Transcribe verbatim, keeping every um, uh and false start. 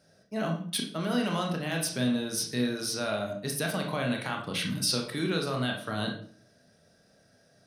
you know, a million a month in ad spend is is uh, is definitely quite an accomplishment. So kudos on that front.